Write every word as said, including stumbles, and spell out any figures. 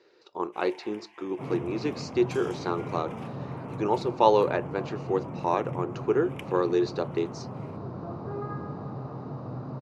on iTunes, Google Play Music, Stitcher, or SoundCloud. You can also follow at Venture Forth Pod on Twitter for our latest updates.